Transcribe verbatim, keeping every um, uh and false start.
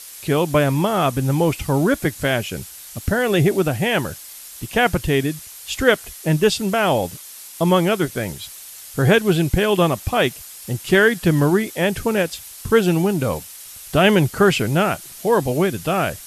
killed by a mob in the most horrific fashion, apparently hit with a hammer, decapitated, stripped, and disemboweled, among other things. Her head was impaled on a pike and carried to Marie Antoinette's prison window. Diamond curse or not, horrible way to die.